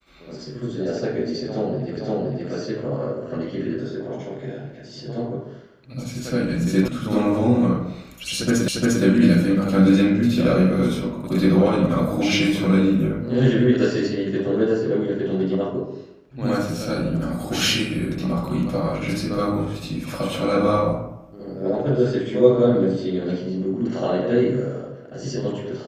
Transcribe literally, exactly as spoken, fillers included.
C'est fou de se dire ça qu'à dix-sept ans, on était on était passé par, heu, enfin l'équipe était passée par Jean qu'à qu'à dix-sept ans, quoi. Ouais, c'est ça, il était tout dans le vent. Euh, je sais pas si je sais pas si t'as vu, il a fait marquer un deuxième but, il arrive euh, sur le côté droit, il met un crochet sur la ligne. Ouais, j'ai vu, il, assez, il fait tomber, là c'est là où il a fait tomber Di Marco. Ouais, c'est ça, il met un crochet, Di Marco il part, je sais pas où, il frappe sur la barre. Euh, en fait, c'est que tu vois quand même, même s'il y en a qui disent beaucoup de travail, euh, à dix-sept ans tu peux